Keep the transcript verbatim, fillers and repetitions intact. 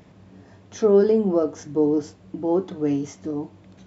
Trolling works both both ways though.